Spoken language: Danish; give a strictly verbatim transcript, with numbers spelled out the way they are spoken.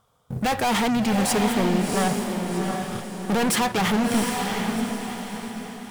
Hvad gør han i de her tilfælde? Hvordan takler han det?